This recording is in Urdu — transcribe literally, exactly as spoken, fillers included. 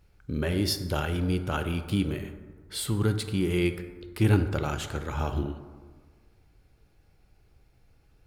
میں اس دائمی تاریکی میں سورج کی ایک کرن تلاش کر رہا ہوں۔